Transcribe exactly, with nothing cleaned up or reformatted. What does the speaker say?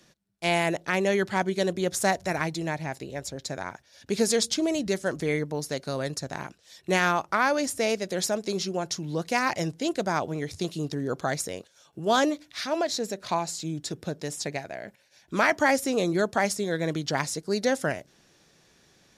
And I know you're probably going to be upset that I do not have the answer to that because there's too many different variables that go into that. Now, I always say that there's some things you want to look at and think about when you're thinking through your pricing. One, how much does it cost you to put this together? My pricing and your pricing are going to be drastically different.